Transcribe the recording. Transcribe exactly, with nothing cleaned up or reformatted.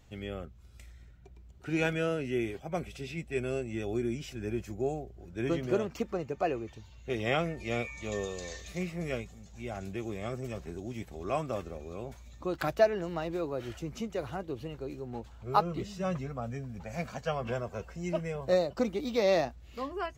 하면 그렇게 하면 이제 화반 교체 시기 때는 이제 오히려 이씨를 내려주고 내려주면 그럼 팁번이 더 빨리 오겠죠. 영양 영 생식성장이 안 되고 영양성장 돼서 우직이 더 올라온다 하더라고요. 그 가짜를 너무 많이 배워가지고 지금 진짜가 하나도 없으니까 이거 뭐 앞뒤 시작한 지 얼마 안 됐는데 맨 가짜만 배워놓고 큰일이네요. 예, 네, 그러니까 이게 농사